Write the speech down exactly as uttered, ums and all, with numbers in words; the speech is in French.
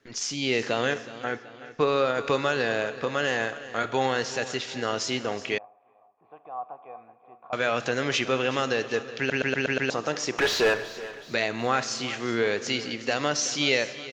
Si, euh, quand même, un, pas, un- pas mal, euh, pas mal euh, un bon incitatif financier. Donc, euh, c'est sûr qu'en tant que euh, travailleur autonome, j'ai pas vraiment de, de plan. On s'entend que c'est plus, euh, ben moi, si je veux, euh, tu sais, évidemment, si, euh,